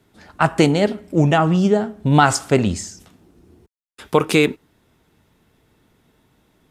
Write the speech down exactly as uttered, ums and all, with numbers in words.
a tener una vida más feliz. Porque